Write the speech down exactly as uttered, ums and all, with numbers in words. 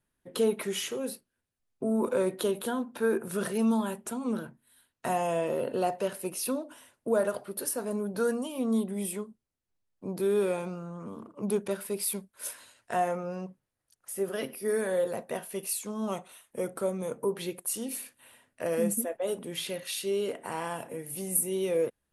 quelque chose où euh, quelqu'un peut vraiment atteindre euh, la perfection, ou alors plutôt ça va nous donner une illusion de, euh, de perfection. Euh, c'est vrai que euh, la perfection euh, comme objectif, euh, Mhm. ça va être de chercher à viser euh,